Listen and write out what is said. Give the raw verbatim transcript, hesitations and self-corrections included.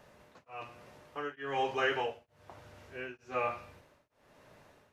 um, hundred-year-old label is uh,